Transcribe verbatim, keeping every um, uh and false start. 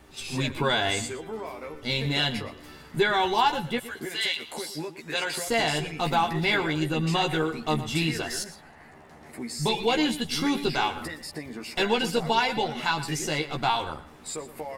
we pray. Amen. There are a lot of different things that are said about Mary, the mother of Jesus. But what is the truth about her? And what does the Bible have to say about her?